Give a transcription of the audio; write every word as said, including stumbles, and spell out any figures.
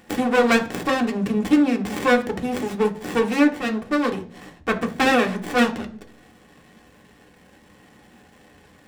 He were left stand and continued to serve the pieces with severe tranquillity, but the fire had slackened.